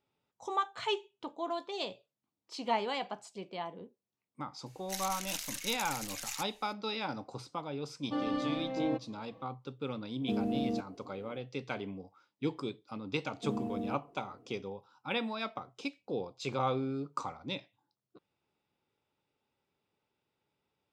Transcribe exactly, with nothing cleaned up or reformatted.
細かいところで違いはやっぱつけてある。まあそこがね、その Air のさ iPad Air のコスパが良すぎてじゅういちインチの iPad Pro の意味がねえじゃんとか言われてたりもよくあの出た直後にあったけど、あれもやっぱ結構違うからね。